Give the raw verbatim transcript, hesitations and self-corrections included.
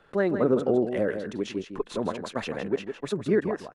playing one of those old airs into which he put so much expression and which were so dear to us.